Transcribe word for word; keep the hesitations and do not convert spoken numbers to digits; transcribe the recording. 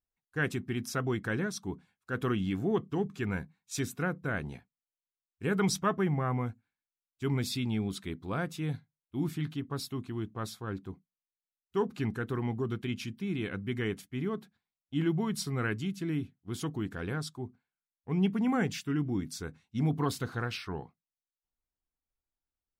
Катит перед собой коляску, в которой его, Топкина, сестра Таня. Рядом с папой мама. Темно-синее узкое платье, туфельки постукивают по асфальту. Топкин, которому года три-четыре, отбегает вперед и любуется на родителей, высокую коляску. Он не понимает, что любуется, ему просто хорошо.